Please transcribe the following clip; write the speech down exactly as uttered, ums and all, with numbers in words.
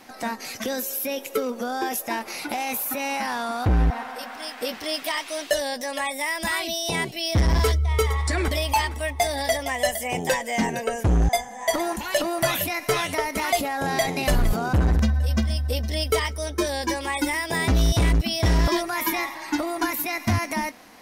Que eu sei que tu gosta, essa é a hora. E brigar com tudo, mas ama minha piroca. Brigar por tudo, mas a sentada é não gostosa. Uma sentada daquela nervosa. E brigar com tudo, mas ama minha piroca. Uma sentada